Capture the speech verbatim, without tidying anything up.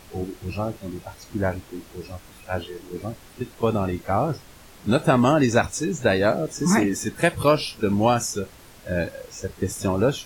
aux, aux gens qui ont des particularités, aux gens plus fragiles, aux gens qui ne fitent pas dans les cases, notamment les artistes d'ailleurs. Tu sais, ouais. c'est, c'est très proche de moi, ça, euh, cette question-là. Je